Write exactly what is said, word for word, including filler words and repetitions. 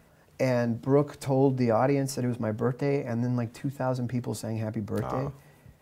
And Brooke told the audience that it was my birthday, and then like two thousand people sang happy birthday. Oh.